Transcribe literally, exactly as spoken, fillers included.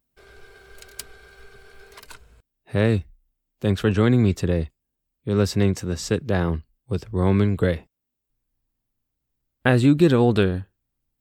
Hey, thanks for joining me today. You're listening to The Sit Down with Roman Gray. As you get older,